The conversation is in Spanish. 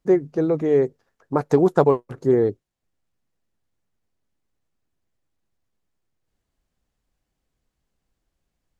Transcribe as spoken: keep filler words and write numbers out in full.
¿Qué es lo que más te gusta? Porque,